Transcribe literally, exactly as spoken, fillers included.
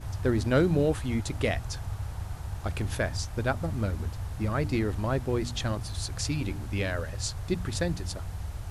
There is no more for you to get." I confess that at that moment the idea of my boy's chance of succeeding with the heiress did present itself.